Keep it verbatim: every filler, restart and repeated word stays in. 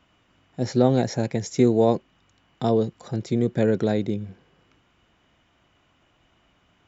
as long as I can still walk I will continue paragliding